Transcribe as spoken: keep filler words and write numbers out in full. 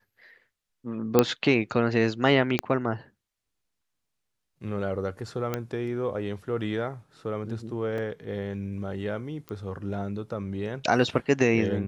Mm, ¿Vos qué? ¿Conoces Miami? ¿Cuál más? No, la verdad que solamente he ido ahí en Florida, solamente Ujú. estuve en Miami, pues Orlando también. A los parques de Disney.